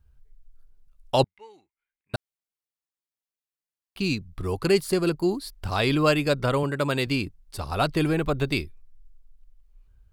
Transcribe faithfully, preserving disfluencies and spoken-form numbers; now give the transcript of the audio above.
అబ్బో! నాకి బ్రోకరేజ్ సేవలకు స్థాయిల వారీగా ధర ఉండటం అనేది చాలా తెలివైన పద్ధతి.